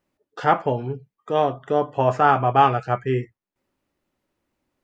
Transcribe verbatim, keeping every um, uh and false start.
ครับผมก็ก็พอทราบมาบ้างแล้วครับพี่